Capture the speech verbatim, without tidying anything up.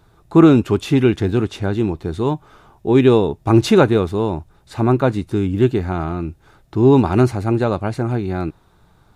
그런 조치를 제대로 취하지 못해서 오히려 방치가 되어서 사망까지 더 이르게 한 더 많은 사상자가 발생하게 한